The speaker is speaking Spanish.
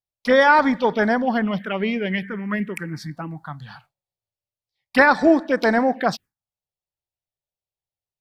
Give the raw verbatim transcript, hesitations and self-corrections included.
¿Qué hábito tenemos en nuestra vida en este momento que necesitamos cambiar? ¿Qué ajuste tenemos que hacer?